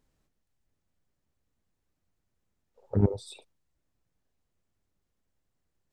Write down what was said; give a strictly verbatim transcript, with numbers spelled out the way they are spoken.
ميسي.